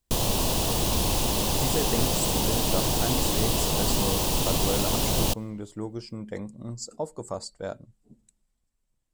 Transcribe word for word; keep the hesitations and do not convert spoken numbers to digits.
Dieser Denkstil darf keineswegs als nur graduelle Abstufung des logischen Denkens aufgefasst werden.